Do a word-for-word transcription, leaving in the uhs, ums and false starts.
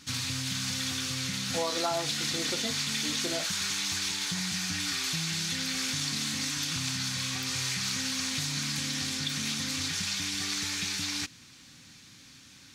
O अगला है इसके तरीके से इसके लिए